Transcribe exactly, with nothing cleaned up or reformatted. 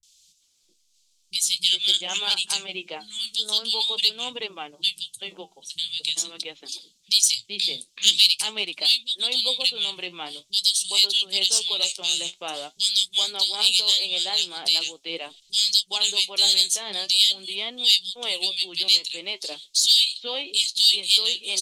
que se llama, que se llama América. América. No invoco tu nombre en vano. No invoco. No qué hacer. Dice, Dice América. América. No invoco tu nombre en vano. Cuando sujeto al corazón la espada. Cuando aguanto en el alma la gotera. Cuando por las ventanas un día nuevo tuyo me penetra. Soy y estoy en